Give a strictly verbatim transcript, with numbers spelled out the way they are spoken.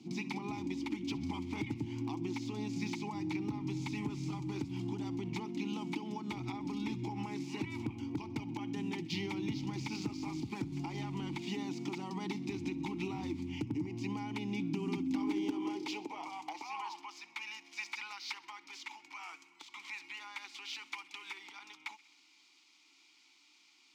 Take my life is picture perfect. I've been so insist so I can have a serious harvest. Could I be drunk in love, don't wanna have a liquor mindset. Got up bad energy, unleash my scissors suspect. I have my fears cause I already taste the good life. Imiti mami Nick Doro, Tawe Yaman Chupa. I see responsibility, still I share back the school bag. School fees B I S, so she control it, yani cook.